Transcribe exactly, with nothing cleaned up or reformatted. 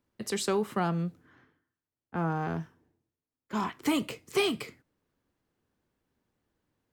or so from, uh, God, think, think.